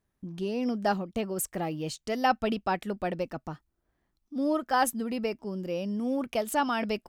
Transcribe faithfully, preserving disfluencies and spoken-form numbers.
ಗೇಣುದ್ದ ಹೊಟ್ಟೆಗೋಸ್ಕರ ಎಷ್ಟೆಲ್ಲ ಪಡಿಪಾಟ್ಲು ಪಡ್ಬೇಕಪ್ಪ! ಮೂರು ಕಾಸು ದುಡೀಬೇಕೂಂದ್ರೆ ನೂರು ಕೆಲ್ಸ ಮಾಡ್ಬೇಕು.